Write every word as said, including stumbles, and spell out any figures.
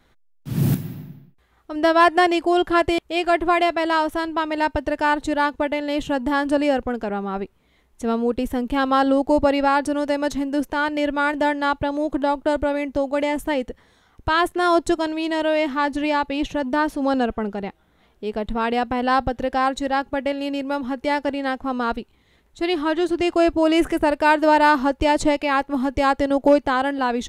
અમદાવાદના નિકોલ ખાતે એક અઠવાડિયા પહેલા અવસાન પામેલા પત્રકાર ચિરાગ પટેલને શ્રદ્ધાંજલિ અર્પણ કરવામાં આવી, જેમાં મોટી સંખ્યામાં લોકો, પરિવારજનો તેમજ હિન્દુસ્તાન નિર્માણ દળના પ્રમુખ ડોક્ટર પ્રવીણ તોગડિયા સહિત પાસના ઉચ્ચ કન્વીનરોએ હાજરી આપી શ્રદ્ધાસુમન અર્પણ કર્યા. એક અઠવાડિયા પહેલા પત્રકાર ચિરાગ પટેલની નિર્મમ હત્યા કરી નાખવામાં આવી, જેની હજુ સુધી કોઈ પોલીસ કે સરકાર દ્વારા હત્યા છે કે આત્મહત્યા તેનું કોઈ તારણ લાવી